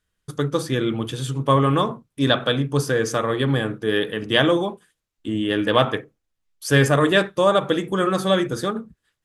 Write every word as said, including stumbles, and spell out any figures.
respecto si el muchacho es culpable o no, y la peli pues se desarrolla mediante el diálogo y el debate. Se desarrolla toda la película en una sola habitación